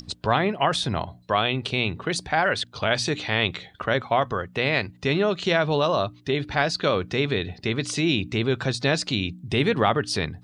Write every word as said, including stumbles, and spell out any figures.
It's Brian Arsenault, Brian King, Chris Paris, Classic Hank, Craig Harper, Dan, Daniel Chiavolella, Dave Pasco, David, David C., David Kuznetsky, David Robertson,